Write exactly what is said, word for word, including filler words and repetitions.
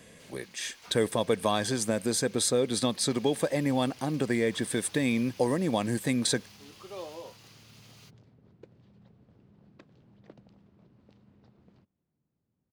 language. Tofop advises that this episode is not suitable for anyone under the age of fifteen or anyone who thinks a